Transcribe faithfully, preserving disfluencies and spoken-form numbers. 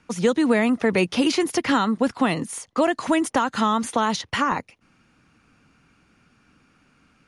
you'll be wearing for vacations to come with Quince. Go to quince.com slash pack